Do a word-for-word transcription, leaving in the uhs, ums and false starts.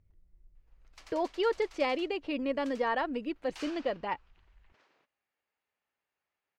Tokyo च चेरी दे खिड़ने दा नजारा मिगी परसिन्न करदा ऐ।